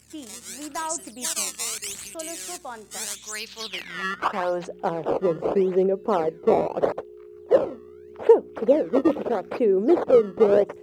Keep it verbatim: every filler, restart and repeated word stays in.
T. Without beating. ষোলোশো পঞ্চাশ. We're grateful that you chose us when choosing a podcast. So, today we get to talk to Mister Derek